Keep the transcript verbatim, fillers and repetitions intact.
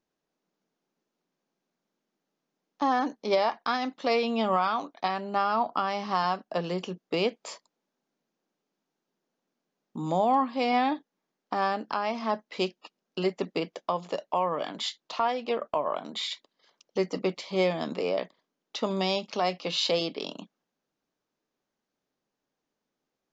And yeah, I'm playing around, and now I have a little bit more here, and I have picked a little bit of the orange, tiger orange, little bit here and there to make like a shading.